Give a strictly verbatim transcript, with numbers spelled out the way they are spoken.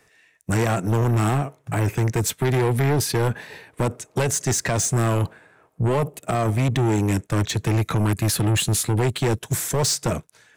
Naja, Nona, I think that's pretty obvious, yeah. But let's discuss now, what are we doing at Deutsche Telekom I T Solutions Slovakia to foster